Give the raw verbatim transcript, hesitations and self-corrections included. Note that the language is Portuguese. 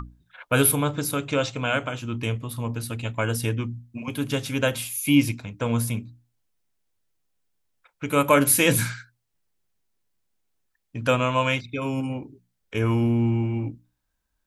Mas eu sou uma pessoa que eu acho que a maior parte do tempo eu sou uma pessoa que acorda cedo, muito de atividade física. Então, assim, porque eu acordo cedo. Então, normalmente eu, eu